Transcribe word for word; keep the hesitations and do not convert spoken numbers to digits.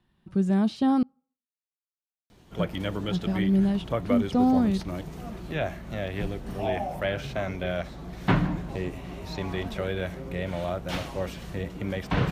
Poser un chien. Like he never missed a beat. Talk about his performance tonight. Yeah, yeah, he looked really fresh and uh, he, he seemed to enjoy the game a lot. And of course, he, he makes those